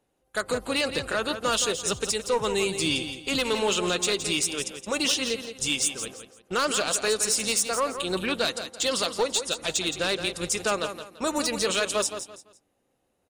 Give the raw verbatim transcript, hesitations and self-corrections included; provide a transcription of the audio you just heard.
Как конкуренты крадут наши запатентованные идеи, или мы можем начать действовать. Мы решили действовать. Нам же остается сидеть в сторонке и наблюдать, чем закончится очередная битва титанов. Мы будем держать вас